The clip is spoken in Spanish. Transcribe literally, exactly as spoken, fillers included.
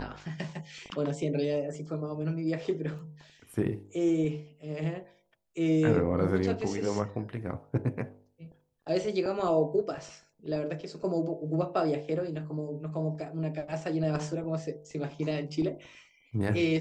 No. Bueno, sí, en realidad así fue más o menos mi viaje, pero Sí. eh, eh, eh, Claro, ahora sería muchas un poquito más veces, complicado. eh, a veces llegamos a ocupas. La verdad es que son como ocupas para viajeros y no es como, no es como ca- una casa llena de basura como se, se imagina en Chile. Ya. Eh,